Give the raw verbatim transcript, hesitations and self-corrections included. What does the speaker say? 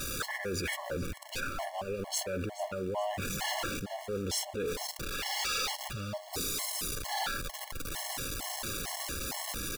Crazy shit. I don't see I do that one. Never understood it.